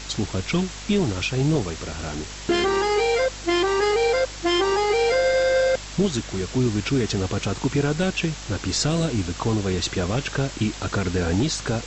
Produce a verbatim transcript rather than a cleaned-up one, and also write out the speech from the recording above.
слухачоў і ў нашай новай праграме. Музыку, якую вы чуеце на пачатку перадачы, напісала і выконвае спявачка і акардэаністка